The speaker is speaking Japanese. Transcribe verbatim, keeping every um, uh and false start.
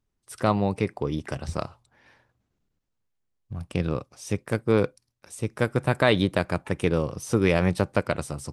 塚も結構いいからさ。まあけど、せっかく、せっかく高いギター買ったけど、すぐやめちゃったからさ、そ